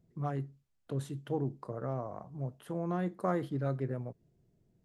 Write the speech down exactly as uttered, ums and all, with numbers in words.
毎年取るから、もう町内会費だけでも